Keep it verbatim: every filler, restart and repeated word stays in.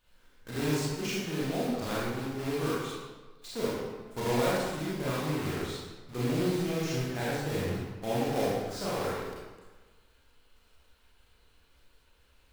It is sufficiently a long time to be reversed. Still, for the last few thousand years, the moon's motion has been, on the whole, accelerated.